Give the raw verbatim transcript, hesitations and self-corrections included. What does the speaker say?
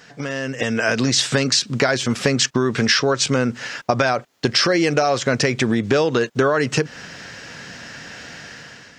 and at least Fink's guys from Fink's group and Schwartzman about the trillion dollars it's going to take to rebuild it. They're already tipping.